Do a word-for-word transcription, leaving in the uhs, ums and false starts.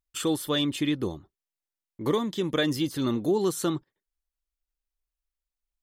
шел своим чередом. Громким пронзительным голосом